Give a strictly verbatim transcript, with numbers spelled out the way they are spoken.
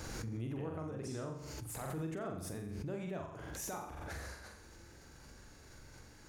You need to work yeah, on the, you know, it's time for the drums. And no, you don't. Stop.